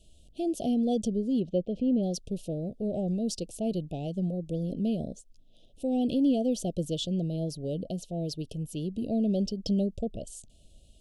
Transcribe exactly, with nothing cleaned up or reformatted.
Hence I am led to believe that the females prefer or are most excited by the more brilliant males, for on any other supposition the males would, as far as we can see, be ornamented to no purpose.